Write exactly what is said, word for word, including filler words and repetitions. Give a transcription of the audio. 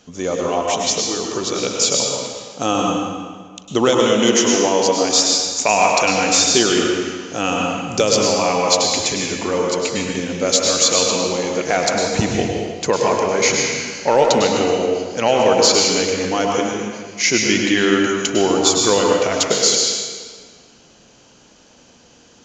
the other options that we were presented. So um, the revenue neutral, while is a nice thought and a nice theory, um, doesn't allow us to continue to grow as a community and invest in ourselves in a way that adds more people to our population. Our ultimate goal in all of our decision making, in my opinion, should be geared towards growing our tax base.